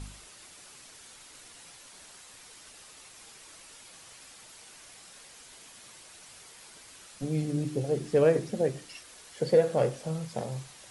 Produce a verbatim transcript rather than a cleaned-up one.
Oui, oui, c'est vrai, c'est vrai, c'est vrai. Je suis assez d'accord avec ça, ça